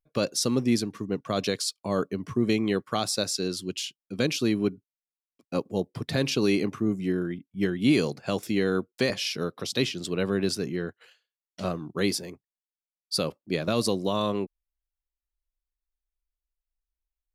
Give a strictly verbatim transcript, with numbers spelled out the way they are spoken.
but some of these improvement projects are improving your processes, which eventually would uh, will potentially improve your your yield, healthier fish or crustaceans, whatever it is that you're um, raising. So yeah, that was a long